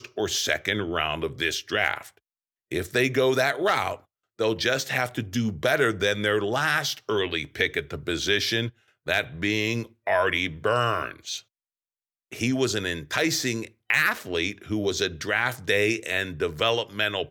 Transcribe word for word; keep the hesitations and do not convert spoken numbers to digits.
or second round of this draft. If they go that route, they'll just have to do better than their last early pick at the position, that being Artie Burns. He was an enticing athlete who was a draft day and developmental